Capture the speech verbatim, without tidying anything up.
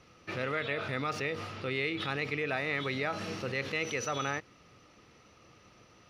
Favourite है, famous है, तो यही खाने के लिए लाए हैं भैया। तो देखते हैं कैसा बना है।